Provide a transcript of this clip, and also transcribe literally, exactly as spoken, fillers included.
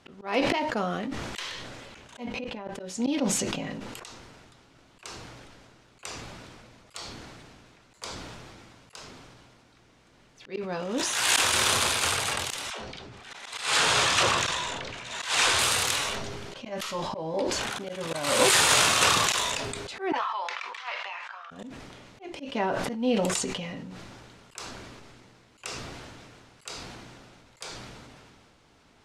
right back on and pick out those needles again. Three rows. Cancel hold, knit a row, turn the hold right back on, and pick out the needles again.